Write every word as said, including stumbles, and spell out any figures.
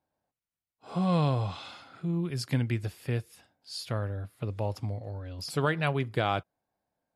Oh, who is going to be the fifth starter for the Baltimore Orioles? So right now we've got